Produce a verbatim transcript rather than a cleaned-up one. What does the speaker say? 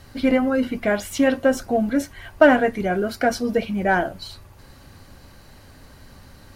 Quiere modificar ciertas cumbres para retirar los casos degenerados.